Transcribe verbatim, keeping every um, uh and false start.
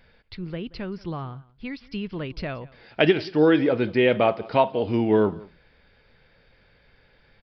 To Lehto's Law. Here's Steve Lehto. I did a story the other day about the couple who were